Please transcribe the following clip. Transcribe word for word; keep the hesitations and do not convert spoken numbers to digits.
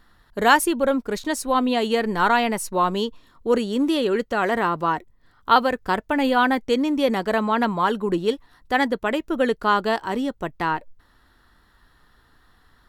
ராசிபுரம் கிருஷ்ணசுவாமி ஐயர் நாராயணசுவாமி ஒரு இந்திய எழுத்தாளர் ஆவார். அவர் கற்பனையான தென்னிந்திய நகரமான மால்குடியில் தனது படைப்புகளுக்காக அறியப்பட்டார்.